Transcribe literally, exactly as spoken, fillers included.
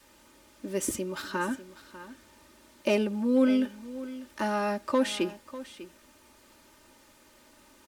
ושמחה אל מול הקושי.